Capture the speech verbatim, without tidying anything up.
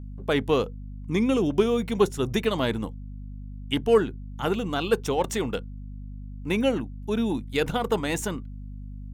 Pipe നിങ്ങൾ ഉപയോഗിക്കുമ്പോൾ ശ്രദ്ധിക്കണമായിരുന്നു. ഇപ്പോൾ അതിൽ നല്ല ചോർച്ചയുണ്ട്. നിങ്ങൾ ഒരു യഥാർത്ഥ മേസൺ